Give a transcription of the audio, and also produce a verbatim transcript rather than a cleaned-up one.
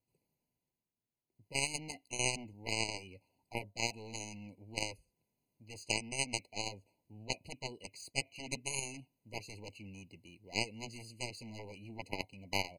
Ben and Ray are battling with this dynamic of what people expect you to be versus what you need to be, right? And this is very similar to what you were talking about